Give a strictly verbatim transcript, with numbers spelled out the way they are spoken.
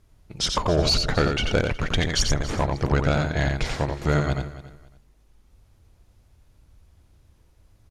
It's a coarse coat that protects them from the weather and from vermin.